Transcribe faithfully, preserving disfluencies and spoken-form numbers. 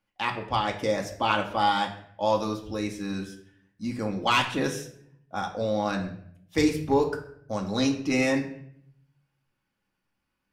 Apple Podcasts, Spotify, all those places. You can watch us uh, on Facebook, on LinkedIn,